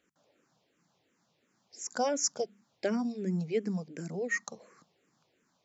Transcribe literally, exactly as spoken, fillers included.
сказка там на неведомых дорожках